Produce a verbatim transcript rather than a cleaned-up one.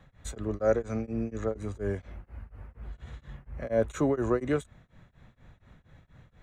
celulares, ni radios de uh, two-way radios.